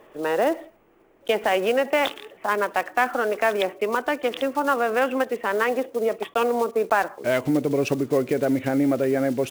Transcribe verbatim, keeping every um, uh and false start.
μέρες και θα γίνεται ανατακτά χρονικά διαστήματα και σύμφωνα βεβαίως με τις ανάγκες που διαπιστώνουμε ότι υπάρχουν. Έχουμε το προσωπικό και τα μηχανήματα για να υποστηρίξουμε